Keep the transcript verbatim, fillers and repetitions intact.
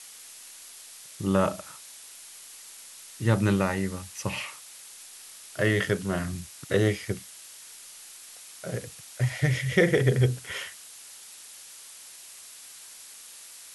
لا. يا ابن اللعيبة صح. أي خدمة يا عم، أي خدمة.